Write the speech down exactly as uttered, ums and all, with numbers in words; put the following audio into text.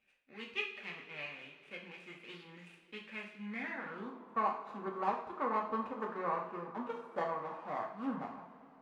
We did count early, said Missus Eames, because Mary thought she would like to go up into the girls' room and just settle with her, you know.